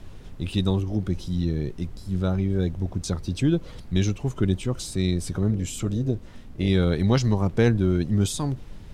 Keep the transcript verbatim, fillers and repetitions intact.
et qui est dans ce groupe et qui, euh, et qui va arriver avec beaucoup de certitude. Mais je trouve que les Turcs, c'est, c'est quand même du solide. Et, euh, et moi, je me rappelle de... Il me semble